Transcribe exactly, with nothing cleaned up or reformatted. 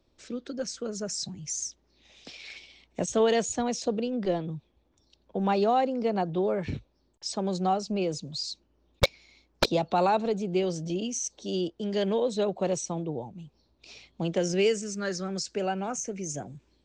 fruto das suas ações. Essa oração é sobre engano. O maior enganador somos nós mesmos, que a palavra de Deus diz que enganoso é o coração do homem. Muitas vezes nós vamos pela nossa visão,